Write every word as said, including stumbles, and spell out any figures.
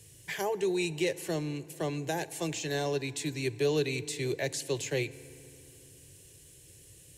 how do we get from, from that functionality to the ability to exfiltrate